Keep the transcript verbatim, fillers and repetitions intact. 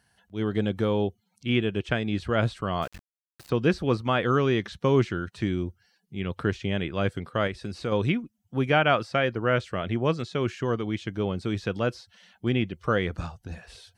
We were going to go eat at a Chinese restaurant. So this was my early exposure to, you know, Christianity, life in Christ. And so he, we got outside the restaurant. He wasn't so sure that we should go in. So he said, let's, we need to pray about this.